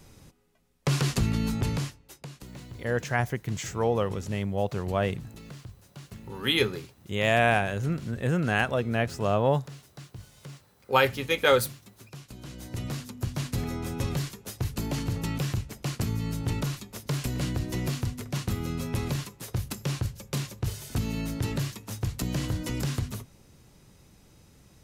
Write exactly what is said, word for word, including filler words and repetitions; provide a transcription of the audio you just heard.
Air traffic controller was named Walter White. Really? Yeah, isn't isn't that like next level? Like, you think that was...